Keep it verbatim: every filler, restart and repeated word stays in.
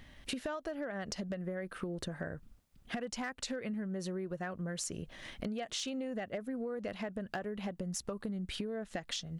She felt that her aunt had been very cruel to her, had attacked her in her misery without mercy, and yet she knew that every word that had been uttered had been spoken in pure affection,